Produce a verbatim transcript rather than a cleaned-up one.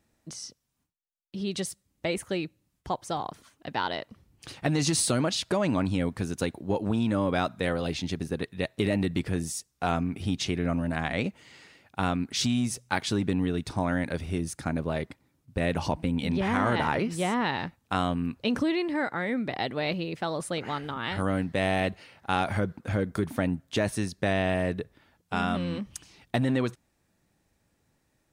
he just basically pops off about it. And there's just so much going on here because it's like what we know about their relationship is that it, it ended because um, he cheated on Renee. Um, she's actually been really tolerant of his kind of like bed hopping in yeah, paradise. Yeah. Um, Including her own bed where he fell asleep one night. Her own bed, uh, her her good friend Jess's bed. Um, mm-hmm. And then there was